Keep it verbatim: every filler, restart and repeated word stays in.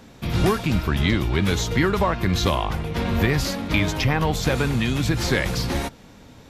Working for you in the spirit of Arkansas, this is Channel seven News at six.